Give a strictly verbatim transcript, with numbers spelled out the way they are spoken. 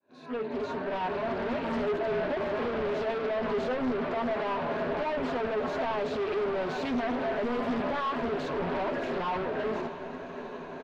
Sleutels gedragen. Heeft in Boston, Nieuw-Zeeland, de zoon in Canada, tijdens een leuke stage in Sydney en heeft een dagelijks contact. Nou,